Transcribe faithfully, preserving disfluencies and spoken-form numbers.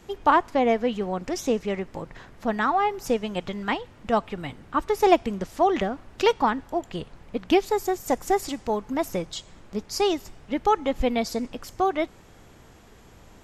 path wherever you want to save your report. For now I am saving it in my document. After selecting the folder, click on OK. It gives us a success report message which says report definition exported